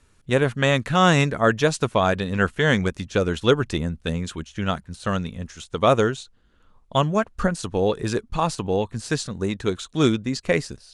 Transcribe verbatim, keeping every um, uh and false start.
Yet if mankind are justified in interfering with each other's liberty in things which do not concern the interest of others, on what principle is it possible consistently to exclude these cases?